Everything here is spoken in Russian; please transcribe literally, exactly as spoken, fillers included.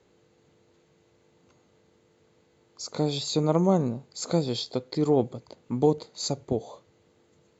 скажешь все нормально скажешь что ты робот бот сапог